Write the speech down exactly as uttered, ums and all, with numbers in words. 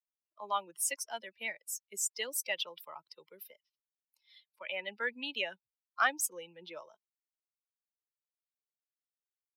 along with six other parents, is still scheduled for October fifth. For Annenberg Media, I'm Celine Mangiola.